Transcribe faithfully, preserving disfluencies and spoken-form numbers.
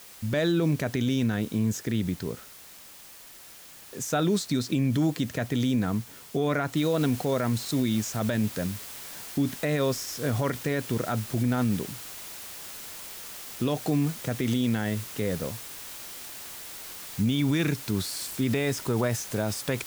Bellum Catilinae inscribitur. Sallustius inducit Catilinam orationem coram suis habentem, ut eos hortetur ad pugnandum. Locum Catilinae cedo. Ni virtus fidesque vestra specta